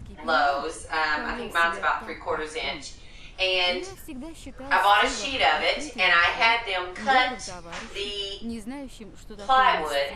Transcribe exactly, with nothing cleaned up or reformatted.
lows. Um, I think mine's about three quarters inch. And I bought a sheet of it, and I had them cut the plywood